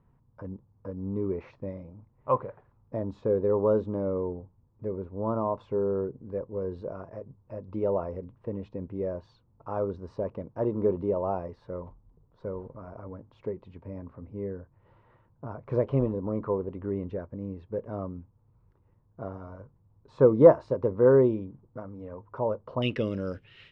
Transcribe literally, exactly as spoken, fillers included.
a, a newish thing. Okay. And so there was no, there was one officer that was uh, at, at D L I, had finished M P S. I was the second. I didn't go to D L I, so so uh, I went straight to Japan from here because uh, I came into the Marine Corps with a degree in Japanese. But um, uh, so yes, at the very, um, you know, call it plank owner,